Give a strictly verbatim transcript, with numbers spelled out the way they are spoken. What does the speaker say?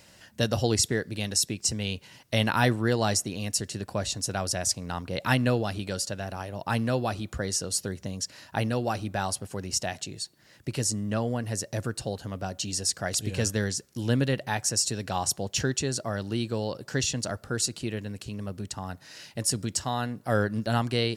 that the Holy Spirit began to speak to me, and I realized the answer to the questions that I was asking Namgay. I know why he goes to that idol. I know why he prays those three things. I know why he bows before these statues, because no one has ever told him about Jesus Christ, because yeah. there's limited access to the gospel. Churches are illegal. Christians are persecuted in the kingdom of Bhutan. And so Bhutan, or Namgay,